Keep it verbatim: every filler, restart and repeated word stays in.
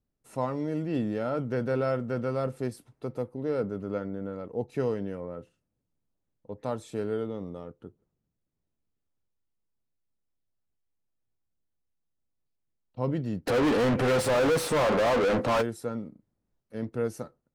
Farmville değil ya. Dedeler dedeler Facebook'ta takılıyor ya, dedeler nineler. Okey oynuyorlar. O tarz şeylere döndü artık. Tabii değil. Tabii Empress ailesi vardı abi. Empire sen Empress